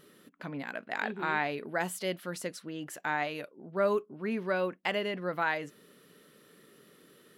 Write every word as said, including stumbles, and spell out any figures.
coming out of that. Mm-hmm. I rested for six weeks. I wrote, rewrote, edited, revised.